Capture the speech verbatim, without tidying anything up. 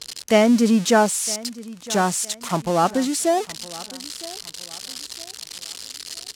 Then did he just, just crumple up, as you say?